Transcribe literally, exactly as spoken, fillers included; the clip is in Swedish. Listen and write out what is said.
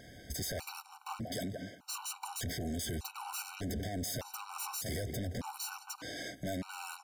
Funktionen ser ut inte på säkerheterna på men